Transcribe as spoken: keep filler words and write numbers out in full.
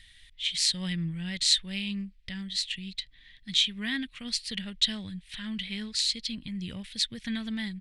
She saw him ride swaying down the street, and she ran across to the hotel and found Hale sitting in the office with another man.